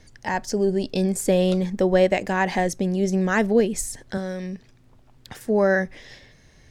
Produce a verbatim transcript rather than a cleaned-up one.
absolutely insane the way that God has been using my voice um, for